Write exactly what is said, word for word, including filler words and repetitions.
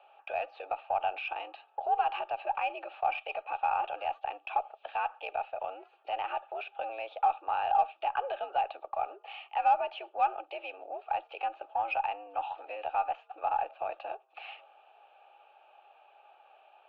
Duell zu überfordern scheint. Robert hat dafür einige Vorschläge parat und er ist ein Top-Ratgeber für uns, denn er hat ursprünglich auch mal auf der anderen Seite begonnen. Er war bei Tube One und Divimove, als die ganze Branche ein noch wilderer Westen war als heute.